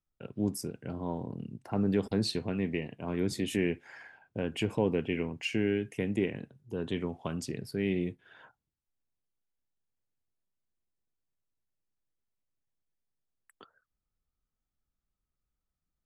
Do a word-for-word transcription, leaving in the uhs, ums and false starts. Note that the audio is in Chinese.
呃屋子，然后他们就很喜欢那边，然后尤其是呃之后的这种吃甜点的这种环节，所以